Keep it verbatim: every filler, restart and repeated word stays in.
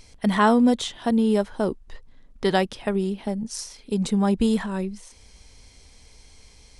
and how much honey of hope did I carry hence into my beehives.